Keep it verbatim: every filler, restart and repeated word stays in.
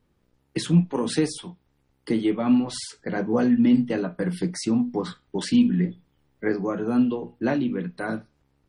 es un proceso que llevamos gradualmente a la perfección pos- posible, resguardando la libertad,